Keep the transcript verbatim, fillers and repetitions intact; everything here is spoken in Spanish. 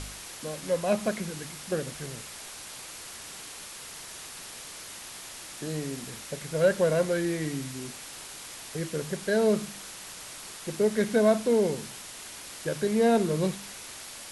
No, nomás para que se le quite la gracia, güey. Sí, para que se vaya cuadrando ahí. Oye, pero qué pedo, qué pedo que este vato ya tenía los dos